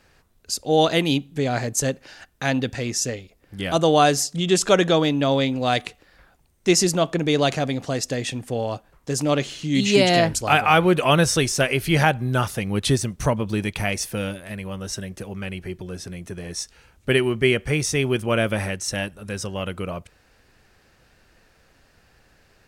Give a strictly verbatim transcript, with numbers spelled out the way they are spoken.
or any V R headset and a P C. Yeah. Otherwise, you just got to go in knowing like this is not going to be like having a PlayStation four. There's not a huge, yeah. huge games library. I, I would honestly say if you had nothing, which isn't probably the case for anyone listening to, or many people listening to this, but it would be a P C with whatever headset. There's a lot of good options.